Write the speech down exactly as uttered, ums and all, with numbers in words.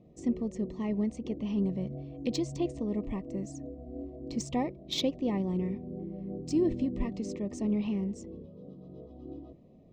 Simple to apply once you get the hang of it. It just takes a little practice. To start, shake the eyeliner. Do a few practice strokes on your hands.